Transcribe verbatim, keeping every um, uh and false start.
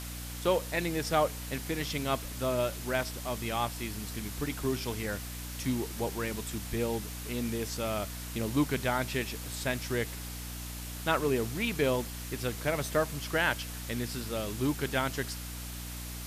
So ending this out and finishing up the rest of the offseason is going to be pretty crucial here to what we're able to build in this, uh, you know, Luka Doncic-centric, not really a rebuild, it's a kind of a start from scratch. And this is uh, Luka Doncic